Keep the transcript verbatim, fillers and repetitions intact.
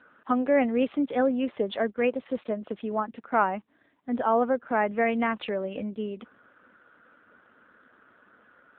Hunger and recent ill usage are great assistance if you want to cry, and Oliver cried very naturally indeed.